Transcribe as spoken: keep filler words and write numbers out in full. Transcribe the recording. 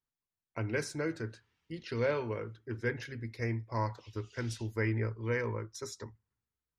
Unless noted, each railroad eventually became part of the Pennsylvania Railroad system.